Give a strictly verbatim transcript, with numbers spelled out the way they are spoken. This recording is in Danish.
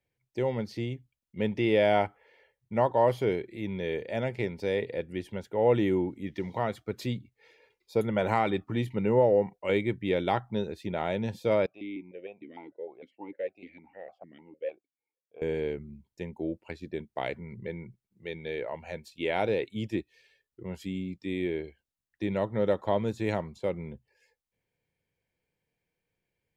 Det må man sige. Men det er nok også en øh, anerkendelse af, at hvis man skal overleve i et demokratisk parti, sådan at man har lidt politisk manøvrerum, og ikke bliver lagt ned af sine egne, så er det en nødvendig vej at gå. Jeg tror ikke rigtig, at han har så mange valg, øh, den gode præsident Biden. Men, men øh, om hans hjerte er i det, vil man sige, det, øh, det er nok noget, der er kommet til ham sådan